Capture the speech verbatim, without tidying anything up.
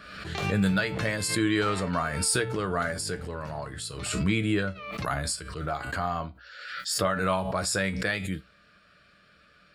In the Night Pants Studios, I'm Ryan Sickler. Ryan Sickler on all your social media, ryan sickler dot com. Starting it off by saying thank you